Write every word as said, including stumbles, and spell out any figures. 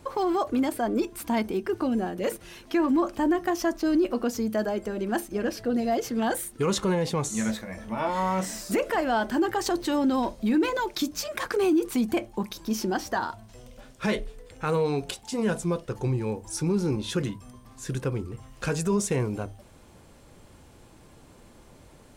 方を皆さんに伝えていくコーナーです。今日も田中社長にお越しいただいております。よろしくお願いします。よろしくお願いします。よろしくお願いします。前回は田中社長の夢のキッチン革命についてお聞きしました。はい、あのキッチンに集まったゴミをスムーズに処理するためにね、家事動線だ